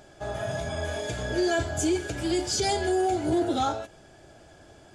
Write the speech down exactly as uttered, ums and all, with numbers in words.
La petite Gretchen au gros bras.